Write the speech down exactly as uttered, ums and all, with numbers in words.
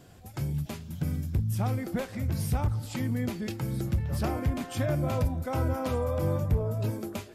ცალი ფეხი სახლში მიმდის, ცალი მრჩება უკანაო